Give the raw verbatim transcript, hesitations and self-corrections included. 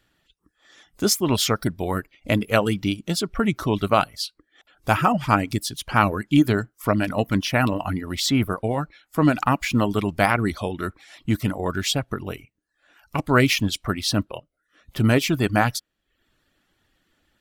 This little circuit board and L E D is a pretty cool device. The How High gets its power either from an open channel on your receiver or from an optional little battery holder you can order separately. Operation is pretty simple. To measure the max